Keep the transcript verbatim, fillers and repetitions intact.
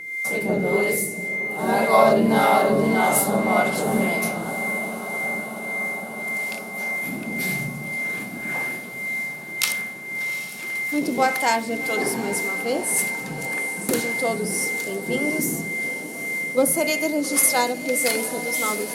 Pecadores, agora e na hora de nossa morte. Amém. Muito boa tarde a todos mais uma vez. Sejam todos bem-vindos. Gostaria de registrar a presença dos nobres